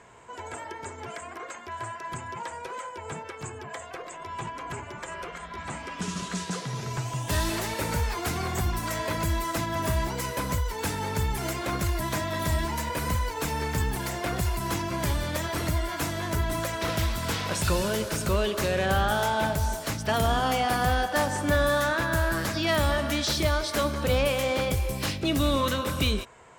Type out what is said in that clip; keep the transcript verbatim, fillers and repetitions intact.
Сколько, сколько раз, вставая ото сна, я обещал, что впредь не буду пить.